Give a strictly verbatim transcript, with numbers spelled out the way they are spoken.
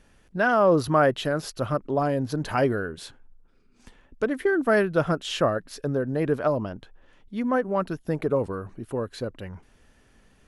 Now's my chance to hunt lions and tigers. But if you're invited to hunt sharks in their native element, you might want to think it over before accepting.